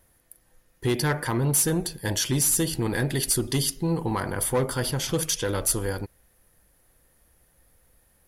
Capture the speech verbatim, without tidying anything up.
Peter Camenzind entschließt sich, nun endlich zu dichten, um ein erfolgreicher Schriftsteller zu werden.